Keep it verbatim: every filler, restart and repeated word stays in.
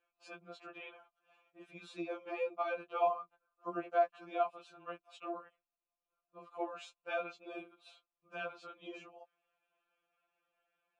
said Mister Dino. "If you see a man bite a dog, hurry back to the office and write the story. Of course, that is news. That is unusual."